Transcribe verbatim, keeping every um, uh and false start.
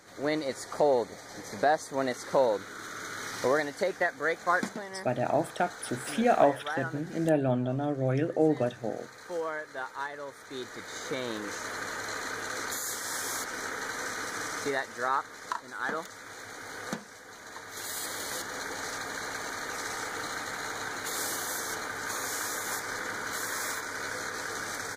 when it's cold. It's best when it's cold. But we're going to take that brake parts cleaner. Das war der Auftakt zu vier Auftritten in der Londoner Royal Albert Hall. For the idle speed to change. See that drop in idle?